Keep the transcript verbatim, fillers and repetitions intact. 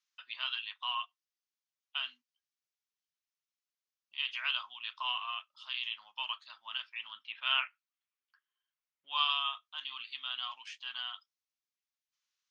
في هذا اللقاء أن يجعله لقاء خير وبركة ونفع وانتفاع، وأن يلهمنا رشدنا